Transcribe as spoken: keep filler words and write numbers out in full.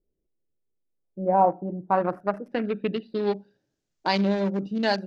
Ja, auf jeden Fall. Was was ist denn so für dich so eine Routine? Also